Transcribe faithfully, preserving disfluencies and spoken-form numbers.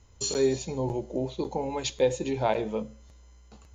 Ouça esse novo curso com uma espécie de raiva.